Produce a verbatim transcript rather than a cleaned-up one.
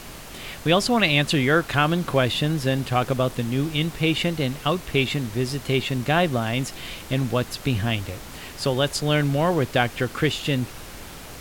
We also want to answer your common questions and talk about the new inpatient and outpatient visitation guidelines and what's behind it. So let's learn more with Doctor Christian